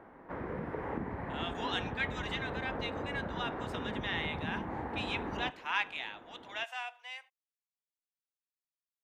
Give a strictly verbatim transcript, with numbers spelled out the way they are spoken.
वो uncut version अगर आप देखोगे ना तो आपको समझ में आएगा कि ये पूरा था क्या। वो थोड़ा सा आपने